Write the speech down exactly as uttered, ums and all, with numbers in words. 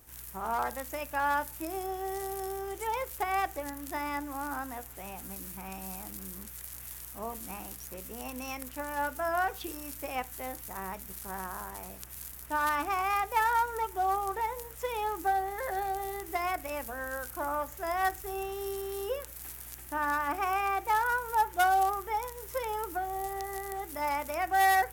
For the sake of Judas, patterns and one of them in hand. Old Nancy been in trouble, she stepped aside to cry. If I had all the gold and silver that ever crossed the sea, if I had all the gold and silver that ever